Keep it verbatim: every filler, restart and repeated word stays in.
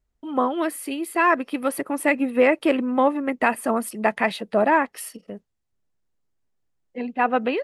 mão assim, sabe? Que você consegue ver aquele movimentação assim da caixa torácica. Ele tava bem